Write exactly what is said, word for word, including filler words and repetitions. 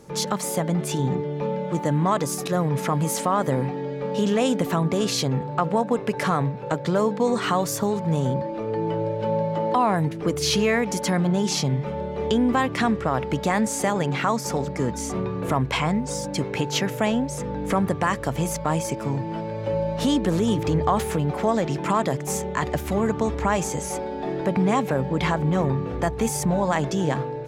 of seventeen, with a modest loan from his father, he laid the foundation of what would become a global household name. Armed with sheer determination, Ingvar Kamprad began selling household goods, from pens to picture frames, from the back of his bicycle. He believed in offering quality products at affordable prices, but never would have known that this small idea